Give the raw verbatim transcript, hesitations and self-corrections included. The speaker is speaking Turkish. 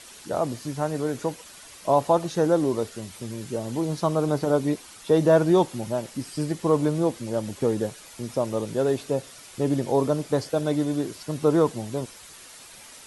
Ya abi siz hani böyle çok afaki şeylerle uğraşıyorsunuz yani. Bu insanların mesela bir şey derdi yok mu? Yani işsizlik problemi yok mu yani bu köyde insanların? Ya da işte ne bileyim organik beslenme gibi bir sıkıntıları yok mu? Değil mi?